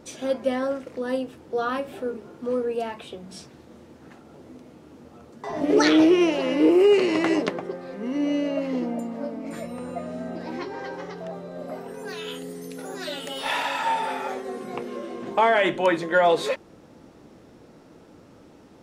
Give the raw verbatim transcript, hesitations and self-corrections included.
Head down live, live for more reactions. All right, boys and girls.